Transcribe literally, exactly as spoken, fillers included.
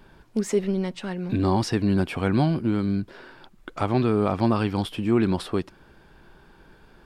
Ou c'est venu naturellement ? Non, c'est venu naturellement. Euh, avant, de, avant d'arriver en studio, les morceaux étaient